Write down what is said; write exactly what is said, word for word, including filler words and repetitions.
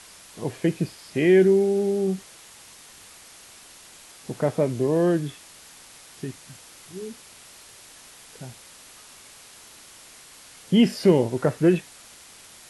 O feiticeiro... O caçador de... Isso! O caçador de...